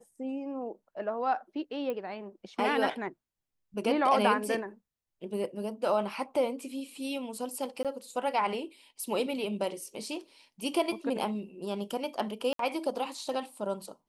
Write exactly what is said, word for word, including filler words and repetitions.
الصين و... اللي هو في ايه يا جدعان، اشمعنى ايوه احنا؟ ليه بجد العقدة انا بنتي عندنا؟ بج- بجد اه انا حتى انت في في مسلسل كده كنت اتفرج عليه اسمه ايميلي ان باريس، ماشي. دي كانت من اوكي. أم يعني كانت امريكيه عادي، كانت رايحه تشتغل في فرنسا.